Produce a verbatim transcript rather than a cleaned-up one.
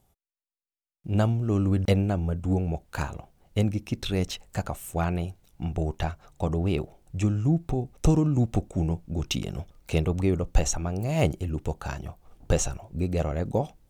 Nam Lolwe en nam maduong' mokalo. En gi kit rech kaka fwani, mbuta kod wiu. Jolupo thoro lupo kuno gotieno kendo giyudo pesa mang'eny e lupo kanyo. Pesa no gigerore go,